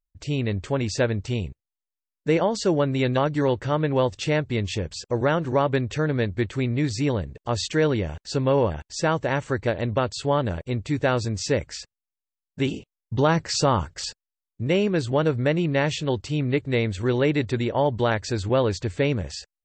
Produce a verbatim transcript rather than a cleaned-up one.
and twenty seventeen. They also won the inaugural Commonwealth Championships, a round-robin tournament between New Zealand, Australia, Samoa, South Africa and Botswana, in two thousand six. The Black Sox name is one of many national team nicknames related to the All Blacks as well as to famous